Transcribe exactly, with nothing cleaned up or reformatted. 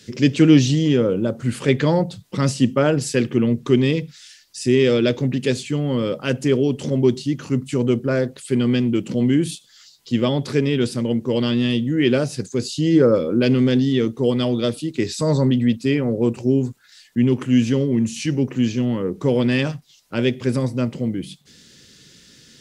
L'étiologie la plus fréquente, principale, celle que l'on connaît, c'est la complication athérothrombotique, rupture de plaque, phénomène de thrombus, qui va entraîner le syndrome coronarien aigu. Et là, cette fois-ci, l'anomalie coronarographique est sans ambiguïté. On retrouve une occlusion ou une subocclusion coronaire avec présence d'un thrombus.